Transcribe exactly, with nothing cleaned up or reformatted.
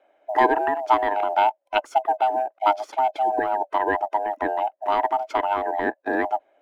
governor ജനറലിന്റെ എക്സിക്യൂട്ടീവും ലെജിസ്ലേറ്റീവുമായ ഉത്തരവാദിത്തങ്ങൾ തന്നെ വേർതിരിച്ചറിയാനുള്ള ഏത്